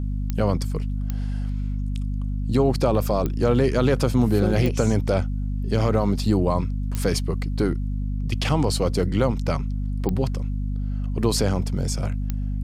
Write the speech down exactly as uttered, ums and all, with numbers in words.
Jag var inte full. Jag åkte i alla fall. Jag, le- jag letade för mobilen, Full jag hittade den inte. Jag hörde av mig till Johan på Facebook. Du, det kan vara så att jag glömt den på båten. Och då säger han till mig så här: